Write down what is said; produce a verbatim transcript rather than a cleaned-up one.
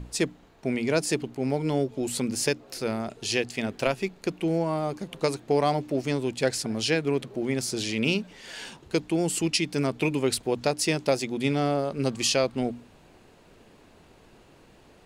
По миграция е подпомогнал около осемдесет а, жертви на трафик, като, а, както казах по-рано, половината от тях са мъже, другата половина са жени, като случаите на трудова експлоатация тази година надвишават много